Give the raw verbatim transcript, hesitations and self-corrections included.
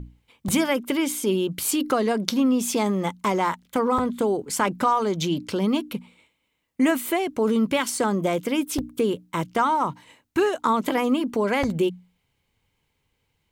Directrice et psychologue clinicienne à la Toronto Psychology Clinic, le fait pour une personne d'être étiquetée à tort peut entraîner pour elle des